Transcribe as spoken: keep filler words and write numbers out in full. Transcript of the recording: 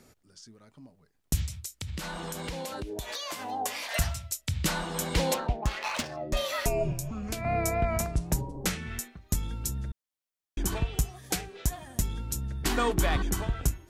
Let's see what I come up with. No back.